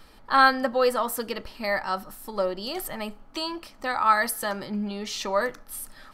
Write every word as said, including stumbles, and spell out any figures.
Um, the boys also get a pair of floaties, and I think there are some new shorts